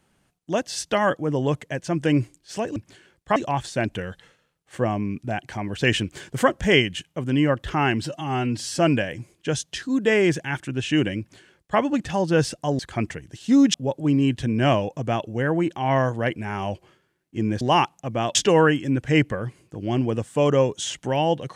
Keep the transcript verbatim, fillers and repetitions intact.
let's start with a look at something slightly, probably off-center from that conversation. The front page of the New York Times on Sunday, just two days after the shooting, probably tells us a country, the huge what we need to know about where we are right now in this lot about story in the paper, the one with a photo sprawled across